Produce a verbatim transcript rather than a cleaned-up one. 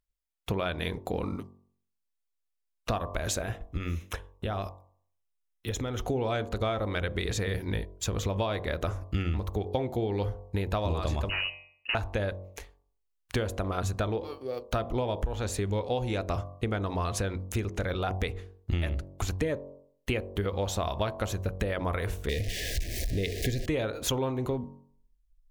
tulee niin kuin tarpeeseen. Mm. Ja jos mä en olisi kuullut ainuttakaan Iron Maiden biisiä, niin se voisi olla vaikeeta. Mm. Mutta kun on kuullut, niin tavallaan Muutama. sitä lähtee työstämään sitä, tai luova prosessia voi ohjata nimenomaan sen filterin läpi. Mm. Et kun sä teet tiettyä osaa, vaikka sitä teemariffiä, niin kyllä sä tiedät, sulla on niinku